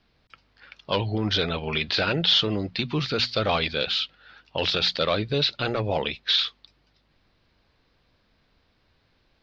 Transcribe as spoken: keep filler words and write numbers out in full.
Alguns anabolitzants són un tipus d'esteroides, els esteroides anabòlics.